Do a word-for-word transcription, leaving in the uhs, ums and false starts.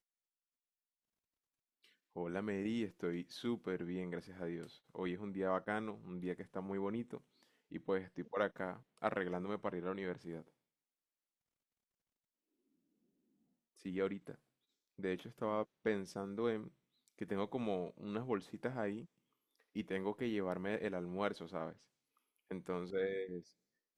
Hola Mary, estoy súper bien, gracias a Dios. Hoy es un día bacano, un día que está muy bonito y pues estoy por acá arreglándome para ir a la universidad. Sí, ahorita. De hecho estaba pensando en que tengo como unas bolsitas ahí y tengo que llevarme el almuerzo, ¿sabes? Entonces,